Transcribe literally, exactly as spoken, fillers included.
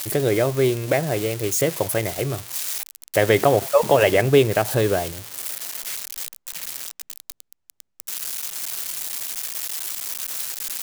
Cái người giáo viên bán thời gian thì sếp còn phải nể mà. Tại vì có một số cô là giảng viên người ta thuê về nữa.